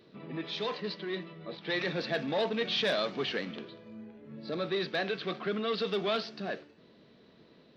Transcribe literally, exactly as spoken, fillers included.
In its short history, Australia has had more than its share of bushrangers. Some of these bandits were criminals of the worst type.